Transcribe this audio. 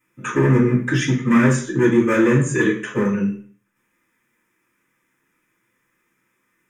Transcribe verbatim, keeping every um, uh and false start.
Atomen geschieht meist über die Valenzelektronen.